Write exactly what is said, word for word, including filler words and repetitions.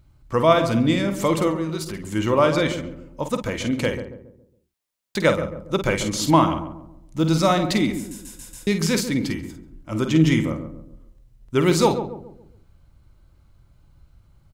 provides a near photorealistic visualization of the patient case. Together, the patient's smile, the designed teeth, the existing teeth, and the gingiva. The result